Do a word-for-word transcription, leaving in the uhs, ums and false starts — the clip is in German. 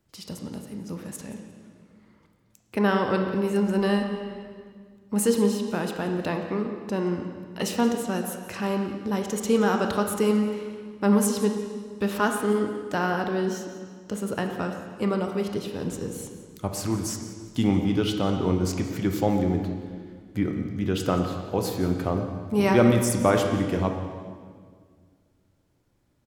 Wichtig, dass man das eben so festhält. Genau, und in diesem Sinne muss ich mich bei euch beiden bedanken, denn ich fand, das war jetzt kein leichtes Thema, aber trotzdem, man muss sich mit befassen, dadurch, dass es einfach immer noch wichtig für uns ist. Absolut, es ging um Widerstand und es gibt viele Formen, wie man mit Widerstand ausführen kann. Ja. Wir haben jetzt die Beispiele gehabt,